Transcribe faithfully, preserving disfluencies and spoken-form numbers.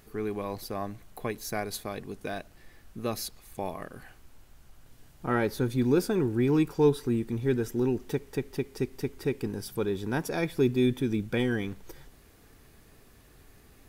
really well, so I'm quite satisfied with that thus far. Alright, so if you listen really closely, you can hear this little tick, tick, tick, tick, tick, tick in this footage, and that's actually due to the bearing.